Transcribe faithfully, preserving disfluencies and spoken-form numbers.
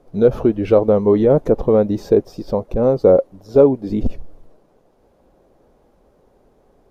neuf rue du Jardin Moya, quatre-vingt-dix-sept, six cent quinze à Dzaoudzi